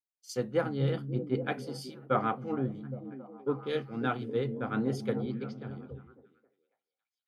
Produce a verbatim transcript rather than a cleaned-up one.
Cette dernière était accessible par un pont-levis, auquel on arrivait par un escalier extérieur.